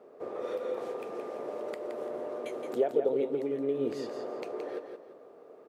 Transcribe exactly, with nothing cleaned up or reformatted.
Yeah, but don't hit me with your knees.